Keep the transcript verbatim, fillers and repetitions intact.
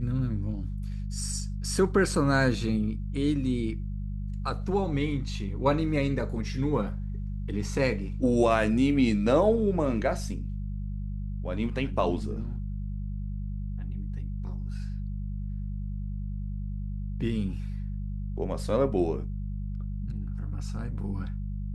Não é bom. Seu personagem, ele atualmente, o anime ainda continua? Ele segue? O anime não, o mangá sim. O anime tá em pausa. O anime tá em pausa. Bem. A informação é boa. A informação é boa.